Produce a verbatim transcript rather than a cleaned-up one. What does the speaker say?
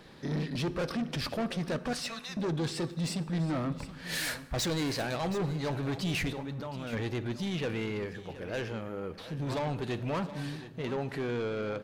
Et j'ai Patrick, je crois qu'il t'a passionné de, de cette discipline-là. Hein. Passionné, c'est un grand mot. Disons que petit, je suis tombé dedans, j'étais petit, j'avais, je sais pas quel âge, douze ans, peut-être moins. Et donc, euh,